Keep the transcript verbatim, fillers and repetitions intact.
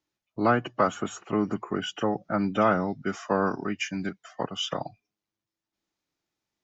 Light passes through the crystal and dial before reaching the photocell.